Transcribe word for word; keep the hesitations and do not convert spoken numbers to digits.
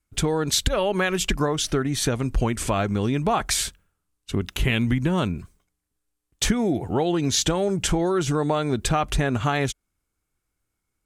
tour and still managed to gross thirty-seven point five million bucks. So it can be done. Two Rolling Stone tours were among the top ten highest